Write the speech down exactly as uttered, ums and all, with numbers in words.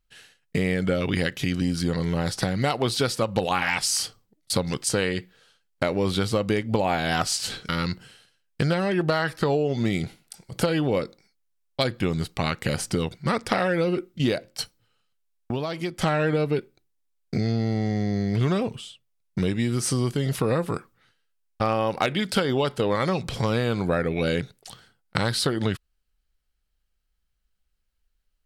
And uh, we had Kayleezy on last time. That was just a blast. Some would say that was just a big blast. Um, and now you're back to old me. I'll tell you what, I like doing this podcast still. Not tired of it yet. Will I get tired of it? Mm, who knows? Maybe this is a thing forever. Um, I do tell you what, though, I don't plan right away. I certainly